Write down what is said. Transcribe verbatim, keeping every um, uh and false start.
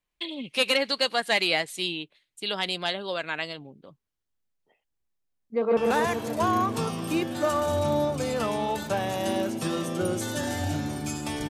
¿Qué crees tú que pasaría si, si los animales gobernaran el mundo? Yo creo que Black swan keep rolling on past just the same.